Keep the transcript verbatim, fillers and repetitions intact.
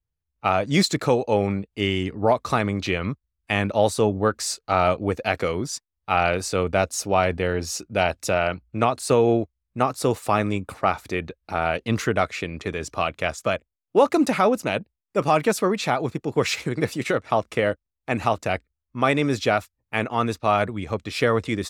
uh, used to co-own a rock climbing gym and also works uh, with Echoes. Uh, so that's why there's that uh, not so not so finely crafted uh, introduction to this podcast. But welcome to How It's Med, the podcast where we chat with people who are shaping the future of healthcare and health tech. My name is Jeff, and on this pod, we hope to share with you the